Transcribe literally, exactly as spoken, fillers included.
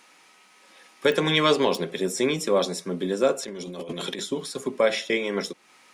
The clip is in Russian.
Поэтому невозможно переоценить важность мобилизации международных ресурсов и поощрения международного